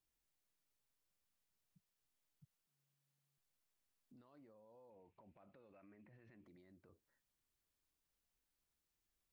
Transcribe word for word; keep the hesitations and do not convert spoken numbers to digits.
No, yo comparto totalmente ese sentimiento.